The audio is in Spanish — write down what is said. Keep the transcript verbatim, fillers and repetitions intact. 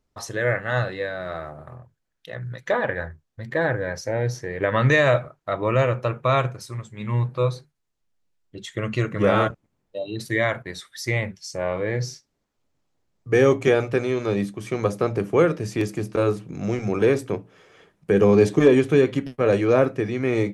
a celebrar nada, ya, ya me carga, me carga, ¿sabes? Eh, la mandé a, a volar a tal parte hace unos minutos, de hecho que no quiero que me hable, Ya ya yo estoy harto, es suficiente, ¿sabes? veo que han tenido una discusión bastante fuerte, si es que estás muy molesto, pero descuida, yo estoy aquí para ayudarte. Dime